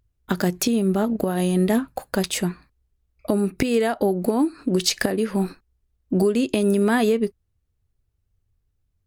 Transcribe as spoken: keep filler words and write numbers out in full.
akatimba gwayenda kukacwa. Omupiira ogwo gukikariho guri enyima y'ebi